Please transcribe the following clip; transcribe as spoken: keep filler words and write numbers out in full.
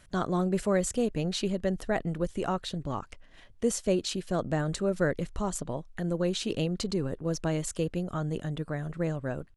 Not long before escaping, she had been threatened with the auction block. This fate she felt bound to avert if possible, and the way she aimed to do it was by escaping on the Underground Railroad.